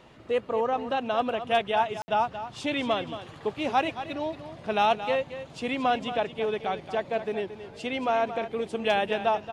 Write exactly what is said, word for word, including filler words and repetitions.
ਤੇ ਪ੍ਰੋਗਰਾਮ ਦਾ ਨਾਮ ਰੱਖਿਆ ਗਿਆ ਇਸ ਦਾ ਸ਼੍ਰੀਮਾਨ ਜੀ, ਕਿਉਂਕਿ ਹਰ ਇੱਕ ਨੂੰ ਖਿਲਾਰ ਕੇ ਸ਼੍ਰੀਮਾਨ ਜੀ ਕਰਕੇ ਉਹਦੇ ਕਾਗਜ਼ ਚੈੱਕ ਕਰਦੇ ਨੇ, ਸ਼੍ਰੀਮਾਨ ਕਰਕੇ ਉਹਨੂੰ ਸਮਝਾਇਆ ਜਾਂਦਾ।